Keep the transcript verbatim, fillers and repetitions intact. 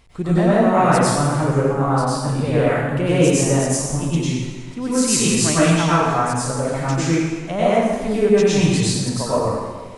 could a man rise one hundred miles in the air and gaze thence on Egypt, he would see the strange outlines of their country and peculiar changes in its color.